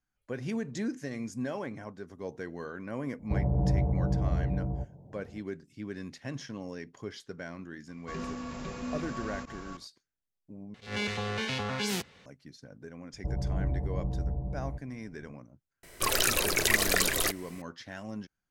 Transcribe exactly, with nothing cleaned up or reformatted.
But he would do things knowing how difficult they were, knowing it might take more time, no, but he would he would intentionally push the boundaries in ways that other directors, like you said, they don't want to take the time to go up to the balcony. They don't want to take the time to do a more challenging